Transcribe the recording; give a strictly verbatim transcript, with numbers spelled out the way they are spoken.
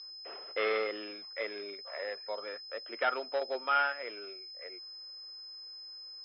El, el, eh, por explicarlo un poco más, el, el